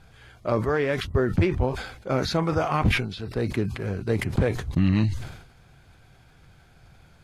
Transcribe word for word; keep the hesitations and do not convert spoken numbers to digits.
uh, very expert people uh, some of the options that they could uh, they could pick. Mm-hmm.